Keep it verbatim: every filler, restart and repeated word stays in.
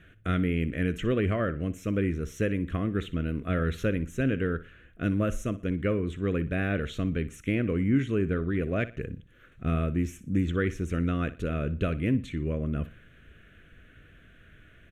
I mean, and it's really hard once somebody's a sitting congressman and, or a sitting senator, unless something goes really bad or some big scandal, usually they're reelected. Uh, these, these races are not uh, dug into well enough.